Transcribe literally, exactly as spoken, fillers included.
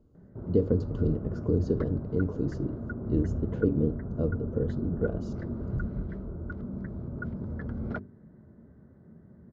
The difference between exclusive and inclusive is the treatment of the person addressed.